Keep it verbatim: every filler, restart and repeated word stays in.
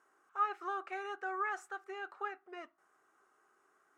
I've located the rest of the equipment.